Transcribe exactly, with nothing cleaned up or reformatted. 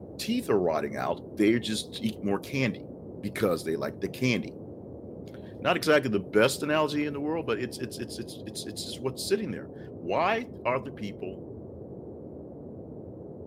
teeth are rotting out, they just eat more candy because they like the candy. Not exactly the best analogy in the world, but it's it's it's it's it's it's just what's sitting there. Why are the people